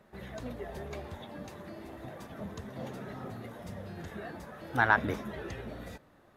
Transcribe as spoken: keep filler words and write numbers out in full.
น่ารักดิ